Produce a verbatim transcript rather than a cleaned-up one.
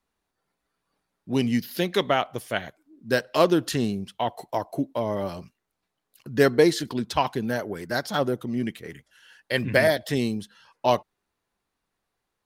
when you think about the fact that other teams are, are, are uh, they're basically talking that way. That's how they're communicating. And mm-hmm. bad teams are